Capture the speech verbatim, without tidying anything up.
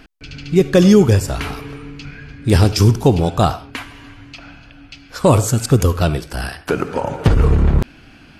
ये कलयुग है साहब, यहां झूठ को मौका और सच को धोखा मिलता है।